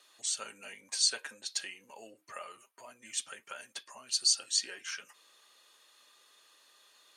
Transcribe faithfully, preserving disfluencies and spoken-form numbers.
Also named Second Team All-Pro by Newspaper Enterprise Association.